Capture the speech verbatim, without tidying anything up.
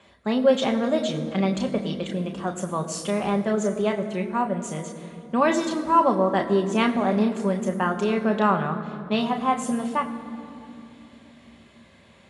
Language and religion, an antipathy between the Celts of Ulster and those of the other three provinces, nor is it improbable that the example and influence of Baldir Godano may have had some effect